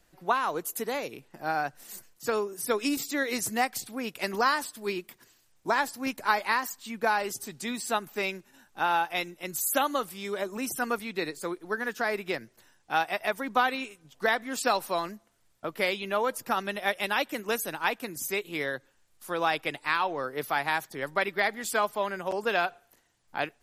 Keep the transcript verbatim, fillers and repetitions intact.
Wow, it's today. Uh, so so Easter is next week. And last week, last week I asked you guys to do something, uh, and, and some of you, at least some of you did it. So we're going to try it again. Uh, everybody grab your cell phone, okay? You know what's coming. And I can, listen, I can sit here for like an hour if I have to. Everybody grab your cell phone and hold it up. I,